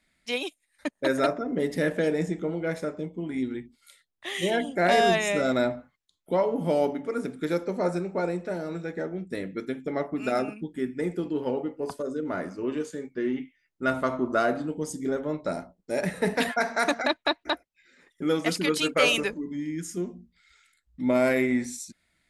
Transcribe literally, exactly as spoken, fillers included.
Exatamente, referência em como gastar tempo livre. Minha cara, Ai, ai. Sana, qual o hobby? Por exemplo, que eu já estou fazendo quarenta anos daqui a algum tempo. Eu tenho que tomar cuidado Uhum. porque nem todo hobby eu posso fazer mais. Hoje eu sentei na faculdade e não consegui levantar, né? Eu não sei Acho se que eu te você passou entendo. por isso, mas